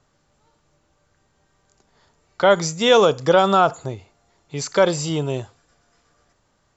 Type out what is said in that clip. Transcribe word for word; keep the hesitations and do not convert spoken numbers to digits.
как сделать гранатный из корзины